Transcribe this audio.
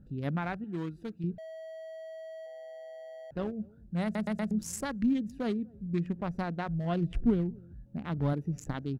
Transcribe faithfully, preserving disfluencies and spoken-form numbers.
que é maravilhoso isso aqui. Então, né, não sabia disso aí, deixou passar, dar mole, tipo eu. Agora vocês sabem